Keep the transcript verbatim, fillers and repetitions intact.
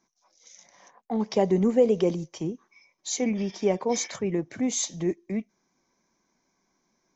En cas de nouvelle égalité, celui qui a construit le plus de huttes